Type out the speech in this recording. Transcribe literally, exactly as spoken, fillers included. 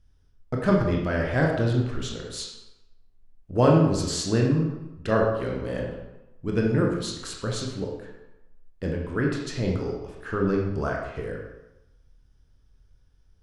accompanied by a half-dozen prisoners. One was a slim, dark young man with a nervous, expressive look and a great tangle of curling black hair.